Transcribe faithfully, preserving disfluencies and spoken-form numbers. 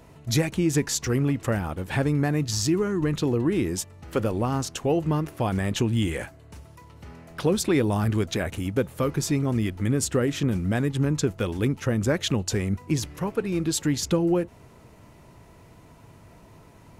Jackie is extremely proud of having managed zero rental arrears for the last twelve-month financial year. Closely aligned with Jackie but focusing on the administration and management of the Link transactional team is property industry stalwart